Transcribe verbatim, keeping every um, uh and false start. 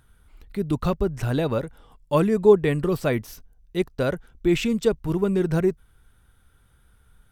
की दुखापत झाल्यावर ऑलिगोडेंड्रोसाइट्स एकतर पेशींच्या पूर्वनिर्धारित